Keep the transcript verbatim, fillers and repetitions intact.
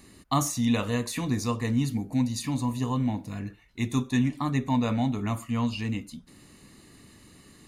Ainsi, la réaction des organismes aux conditions environnementales est obtenue indépendamment de l'influence génétique.